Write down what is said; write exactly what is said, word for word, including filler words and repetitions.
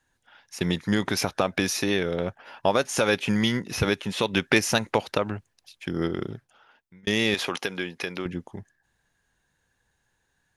C'est limite mieux que certains P C. euh. En fait, ça va être une mini, ça va être une sorte de P cinq portable, si tu veux. Mais sur le thème de Nintendo, du coup.